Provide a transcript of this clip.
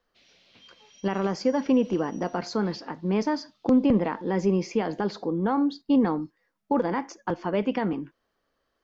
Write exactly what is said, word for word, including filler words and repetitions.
La relació definitiva de persones admeses contindrà les inicials dels cognoms i nom, ordenats alfabèticament.